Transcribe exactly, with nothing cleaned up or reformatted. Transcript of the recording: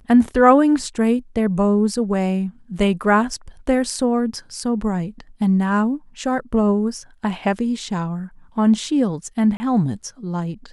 And throwing straight their bows away, they grasp their swords so bright, and now sharp blows a heavy shower on shields and helmets light.